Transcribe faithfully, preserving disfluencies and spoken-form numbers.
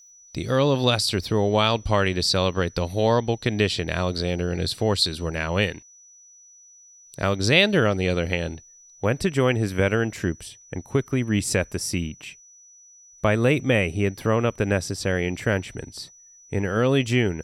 The Earl of Leicester threw a wild party to celebrate the horrible condition Alexander and his forces were now in. Alexander, on the other hand, went to join his veteran troops and quickly reset the siege. By late May, he had thrown up the necessary entrenchments. In early June,